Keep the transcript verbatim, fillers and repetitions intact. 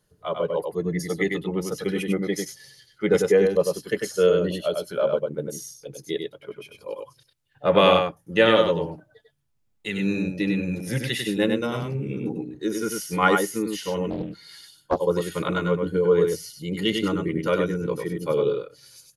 Arbeit aufbringen, wie es so geht. Und du willst natürlich möglichst für das Geld, was du kriegst, nicht allzu viel arbeiten, wenn es geht, natürlich auch. Aber ja, also in den südlichen Ländern ist es meistens schon, auch was ich von anderen Leuten höre, jetzt wie in Griechenland und in Italien sind auf jeden Fall